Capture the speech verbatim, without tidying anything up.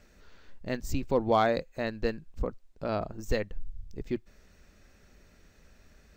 and C for Y, and then for uh, Z. If you